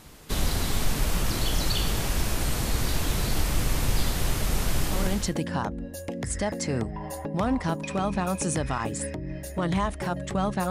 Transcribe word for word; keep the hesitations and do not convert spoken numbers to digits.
Pour into the cup. Step two. one cup twelve ounces of ice. one half cup twelve ounces